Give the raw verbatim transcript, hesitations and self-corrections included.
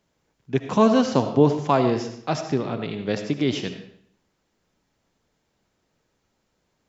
The causes of both fires are still under investigation.